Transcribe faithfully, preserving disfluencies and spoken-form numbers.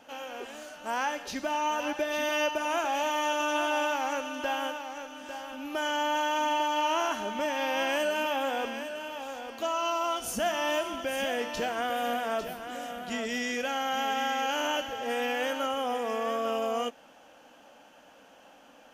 اکبر ببندن محملم قاسم به کف گیرد